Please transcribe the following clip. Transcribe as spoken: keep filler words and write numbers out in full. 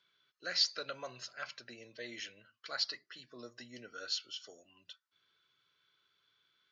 Less than a month after the invasion, Plastic People of the Universe was formed.